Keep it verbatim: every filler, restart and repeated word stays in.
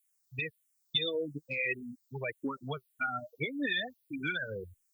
this skilled and like what what uh,